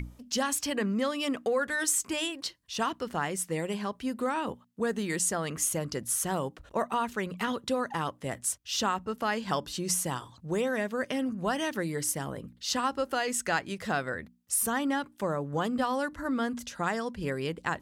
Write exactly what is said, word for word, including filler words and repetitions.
Just hit a million orders stage? Shopify's there to help you grow. Whether you're selling scented soap or offering outdoor outfits, Shopify helps you sell. Wherever and whatever you're selling, Shopify's got you covered. Sign up for a one dollar per month trial period at